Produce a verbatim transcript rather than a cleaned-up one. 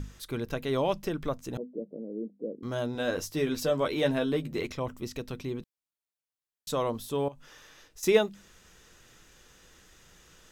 skulle tacka ja till platsen i Hockeyettan eller inte. Men eh, styrelsen var enhällig. Det är klart vi ska ta klivet, sa de. Så sent